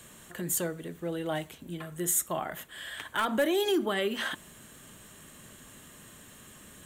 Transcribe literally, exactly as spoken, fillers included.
conservative, really like, you know, this scarf. Uh, but anyway,